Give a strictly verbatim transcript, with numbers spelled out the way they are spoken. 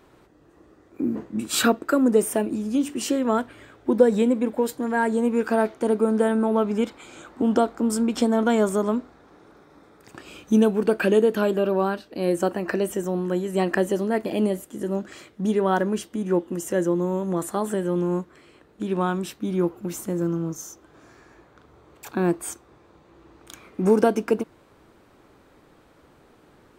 şapka mı desem, ilginç bir şey var. Bu da yeni bir kostüme veya yeni bir karaktere gönderme olabilir. Bunu da aklımızın bir kenarına yazalım. Yine burada kale detayları var. E, zaten kale sezonundayız. Yani kale sezonu derken en eski sezon bir varmış bir yokmuş sezonu. Masal sezonu. Bir varmış bir yokmuş sezonumuz. Evet. Burada dikkat